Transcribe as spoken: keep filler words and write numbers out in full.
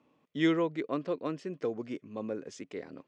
ꯌꯨꯔꯣꯒꯤ ꯑꯣꯟꯊꯣꯛ ꯑꯣꯟꯁꯤꯟ ꯇꯧꯕꯒꯤ ꯃꯃꯜ ꯑꯁꯤ ꯀꯌꯥꯅꯣ